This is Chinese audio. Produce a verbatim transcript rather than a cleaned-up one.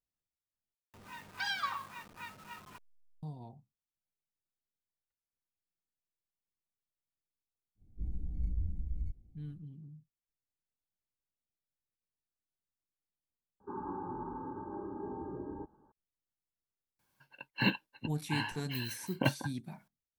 哦，嗯嗯嗯，我觉得你是 P 吧。